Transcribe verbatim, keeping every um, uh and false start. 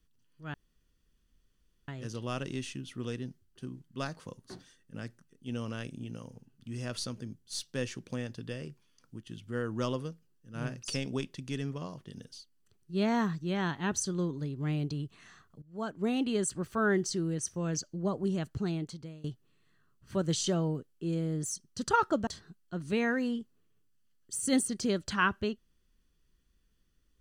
Right. Right. There's a lot of issues related to black folks. And I, you know, and I, you know, you have something special planned today, which is very relevant. And yes. I can't wait to get involved in this. Yeah, yeah, absolutely, Randy. What Randy is referring to as far as what we have planned today for the show is to talk about a very sensitive topic